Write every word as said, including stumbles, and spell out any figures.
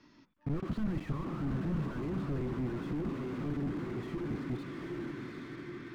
No obstant això, en algunes àrees la hibridació o identificació existen.